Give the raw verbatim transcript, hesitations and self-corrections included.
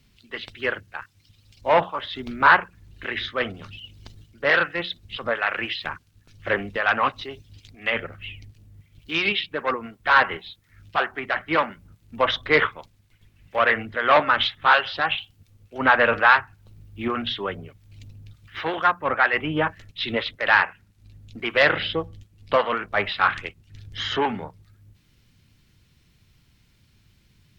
despierta, ojos sin mar, risueños, verdes sobre la risa, frente a la noche, negros. Iris de voluntades, palpitación, bosquejo, por entre lomas falsas, una verdad y un sueño. Fuga por galería sin esperar, diverso todo el paisaje, sumo,